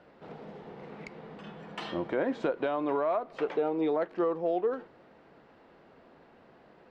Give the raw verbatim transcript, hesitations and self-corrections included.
Okay, set down the rod, set down the electrode holder.